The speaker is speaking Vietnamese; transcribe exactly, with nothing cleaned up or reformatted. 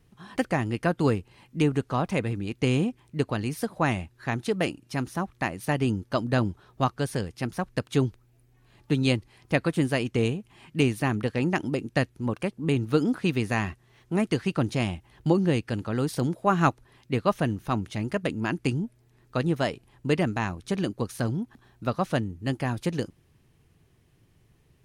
Tất cả người cao tuổi đều được có thẻ bảo hiểm y tế, được quản lý sức khỏe, khám chữa bệnh, chăm sóc tại gia đình, cộng đồng hoặc cơ sở chăm sóc tập trung. Tuy nhiên, theo các chuyên gia y tế, để giảm được gánh nặng bệnh tật một cách bền vững khi về già, ngay từ khi còn trẻ, mỗi người cần có lối sống khoa học để góp phần phòng tránh các bệnh mãn tính. Có như vậy mới đảm bảo chất lượng cuộc sống và góp phần nâng cao chất lượng